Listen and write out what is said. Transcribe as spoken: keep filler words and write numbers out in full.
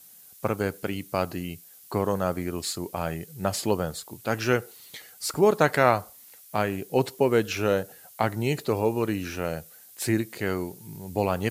prvé prípady koronavírusu aj na Slovensku. Takže skôr taká aj odpoveď, že ak niekto hovorí, že cirkev bola